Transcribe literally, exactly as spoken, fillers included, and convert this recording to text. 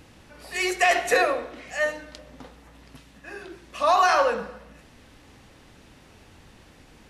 She's dead too! And Paul Allen.